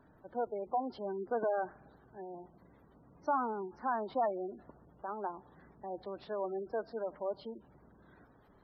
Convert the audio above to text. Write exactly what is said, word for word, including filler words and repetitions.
特别恭请这个呃藏灿下云长老来主持我们这次的佛七。